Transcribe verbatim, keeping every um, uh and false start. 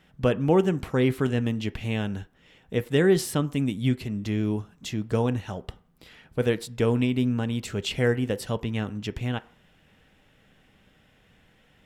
But more than pray for them in Japan, if there is something that you can do to go and help, whether it's donating money to a charity that's helping out in Japan.